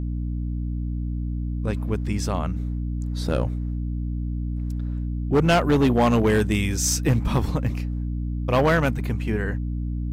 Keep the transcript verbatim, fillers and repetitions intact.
like with these on. So would not really want to wear these in public, but I'll wear them at the computer.